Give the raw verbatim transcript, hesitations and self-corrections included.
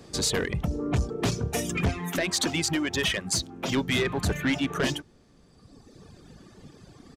necessary. Thanks to these new additions, you'll be able to three D print